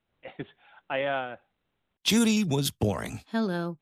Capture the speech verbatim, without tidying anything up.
I, uh... Judy was boring. Hello.